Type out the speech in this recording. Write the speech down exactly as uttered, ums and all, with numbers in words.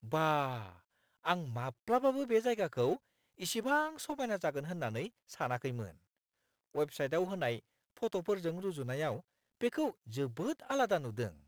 बा! आं माब्लाबाबो बे जायगाखौ इसिबां समायना जागोन होन्नानै सानाखैमोन। वेबसाइटआव होनाय फट'फोरजों रुजुनायाव बेखौ जोबोद आलादा नुदों!